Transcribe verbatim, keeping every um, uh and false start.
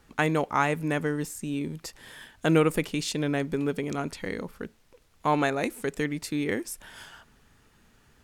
I know I've never received a notification, and I've been living in Ontario for all my life, for thirty-two years.